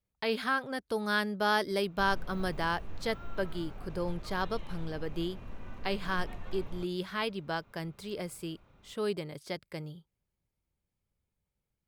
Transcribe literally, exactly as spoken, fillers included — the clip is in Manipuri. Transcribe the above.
ꯑꯩꯍꯥꯛꯅ ꯇꯣꯉꯥꯟꯕ ꯂꯩꯕꯥꯛ ꯑꯃꯗ ꯆꯠꯄꯒꯤ ꯈꯨꯗꯣꯡꯆꯥꯕ ꯐꯪꯂꯕꯗꯤ ꯑꯩꯍꯥꯛ ꯏꯠꯂꯤ ꯍꯥꯏꯔꯤꯕ ꯀꯟꯇ꯭ꯔꯤ ꯑꯁꯤ ꯁꯣꯏꯗꯅ ꯆꯠꯀꯅꯤ꯫